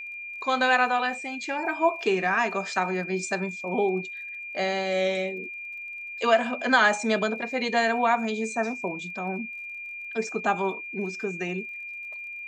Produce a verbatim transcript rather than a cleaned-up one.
Quando eu era adolescente, eu era roqueira. Ai, gostava de Avenged Sevenfold. É... Eu era. Não, assim, minha banda preferida era o Avenged Sevenfold. Então, eu escutava músicas dele.